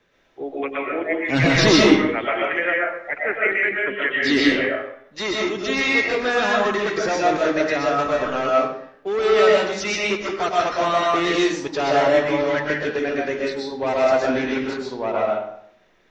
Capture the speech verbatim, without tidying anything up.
जी जी दूजी एक मैं हुण जिहड़ी एग्जाम्पल करनी चाहांगा तुहाडे नाल ਉਹ ਇਹ ਤੁਸੀਂ ਇੱਕ ਪੱਖ ਆਪਾਂ ਇਹ ਵਿਚਾਰਾ ਹੈ ਗਵਰਨਮੈਂਟ ਕਿਤੇ ਨਾ ਕਿਤੇ ਕਸੂਰਵਾਰ ਆ ਜਾਂ ਲੀਡਰ ਕਸੂਰਵਾਰ ਆ